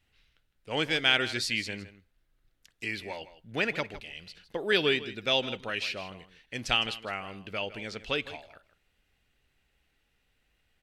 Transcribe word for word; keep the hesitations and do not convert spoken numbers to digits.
The only thing that matters this season is, well, win a couple games, but really the development of Bryce Young and Thomas Brown developing as a play caller.